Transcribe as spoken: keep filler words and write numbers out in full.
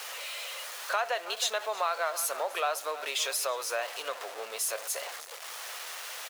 Kadar nič ne pomaga, samo glasba obriše solze in opogumi srce.